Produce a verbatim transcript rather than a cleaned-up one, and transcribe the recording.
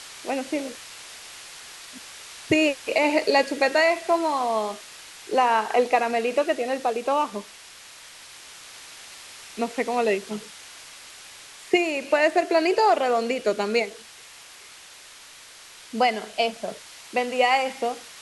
Bueno, sí. Sí, es, la chupeta es como la, el caramelito que tiene el palito abajo. No sé cómo le dicen. Sí, puede ser planito o redondito también. Bueno, eso. Vendía eso.